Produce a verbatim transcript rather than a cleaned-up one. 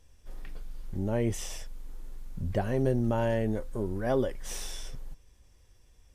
Nice diamond mine relics.